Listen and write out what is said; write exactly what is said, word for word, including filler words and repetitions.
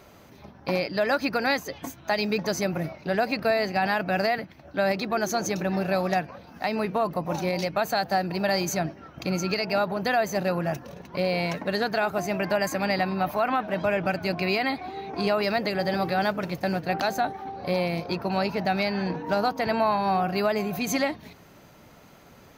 Eh, lo lógico no es estar invicto siempre, lo lógico es ganar, perder. Los equipos no son siempre muy regular, hay muy poco, porque le pasa hasta en primera división, que ni siquiera que va a puntero a veces es regular. Eh, pero yo trabajo siempre toda la semana de la misma forma, preparo el partido que viene y obviamente que lo tenemos que ganar porque está en nuestra casa. Eh, y como dije también, los dos tenemos rivales difíciles.